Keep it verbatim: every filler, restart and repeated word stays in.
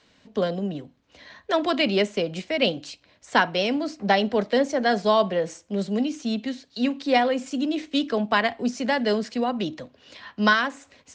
Plano Mil. Não poderia ser diferente. Sabemos da importância das obras nos municípios e o que elas significam para os cidadãos que o habitam. Mas